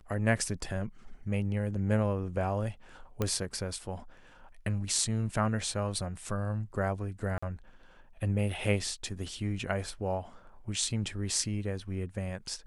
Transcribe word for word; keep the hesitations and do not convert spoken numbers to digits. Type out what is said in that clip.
Our next attempt, made near the middle of the valley, was successful, and we soon found ourselves on firm, gravelly ground, and made haste to the huge ice wall, which seemed to recede as we advanced.